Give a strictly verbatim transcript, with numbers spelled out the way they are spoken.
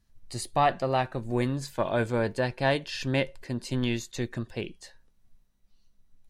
Despite the lack of wins for over a decade, Schmidt continues to compete.